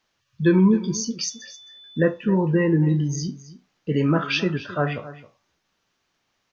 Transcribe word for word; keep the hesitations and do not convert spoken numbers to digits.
Dominique et Sixte, la tour delle Mélisie et les marchés de Trajan.